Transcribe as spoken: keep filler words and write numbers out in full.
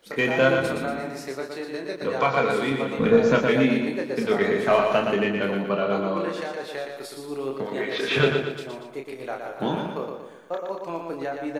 ¿Qué tal? Los pájaros vivos. Bueno, esa peli siento que está bastante lenta como para verla ahora. Como que yo... ¿Cómo?